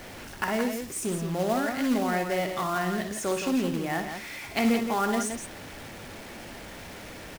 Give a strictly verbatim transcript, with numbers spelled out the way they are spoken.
I've seen more and more of it on social media, and it honestly